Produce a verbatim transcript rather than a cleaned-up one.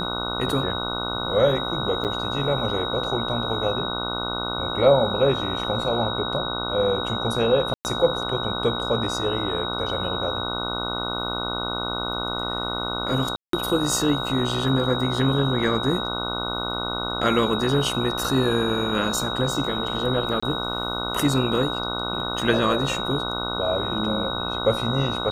Et toi? Ouais, écoute, bah, comme je t'ai dit, là, moi, j'avais pas trop le temps de regarder. Donc là, en vrai, j'ai, je commence à avoir un peu de temps. Euh, tu me conseillerais, enfin, c'est quoi pour toi ton top trois des séries euh, que t'as jamais regardé? Alors, top trois des séries que j'ai jamais regardé, que j'aimerais regarder. Alors, déjà, je mettrais. Euh, c'est un classique, hein, mais je l'ai jamais regardé. Prison Break. Tu l'as déjà regardé, je suppose? Bah oui, j'ai, j'ai pas fini, j'ai pas